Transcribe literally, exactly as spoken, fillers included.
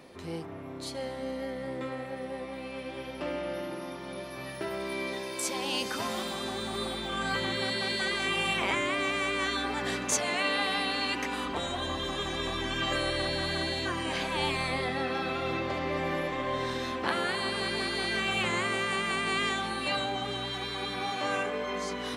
picture. Take all I am, take all I have. I am yours.